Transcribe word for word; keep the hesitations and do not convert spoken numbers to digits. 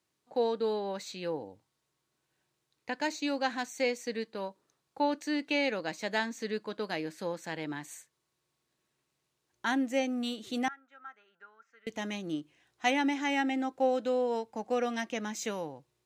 行動をしよう。高潮が発生すると、交通経路が遮断することが予想されます。安全に避難所まで移動するために、早め早めの行動を心がけましょう。